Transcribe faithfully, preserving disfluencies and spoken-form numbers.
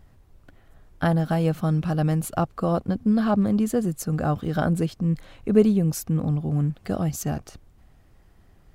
Eine Reihe von Parlamentsabgeordneten haben in dieser Sitzung auch ihre Ansichten über die jüngsten Unruhen geäußert.